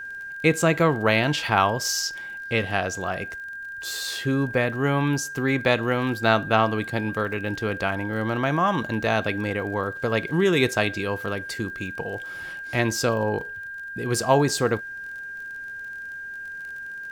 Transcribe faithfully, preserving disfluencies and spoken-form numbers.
It's like a ranch house. It has like two bedrooms, three bedrooms, now now that we converted into a dining room, and my mom and dad like made it work, but like really it's ideal for like two people. And so it was always sort of